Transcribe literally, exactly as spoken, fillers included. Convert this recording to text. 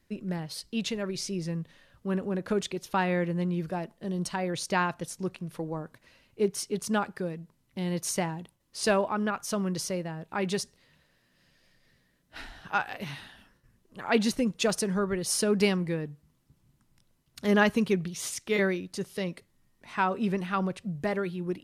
mess each and every season when when a coach gets fired and then you've got an entire staff that's looking for work. It's it's not good and it's sad. So I'm not someone to say that. I just I I just think Justin Herbert is so damn good. And I think it'd be scary to think how even how much better he would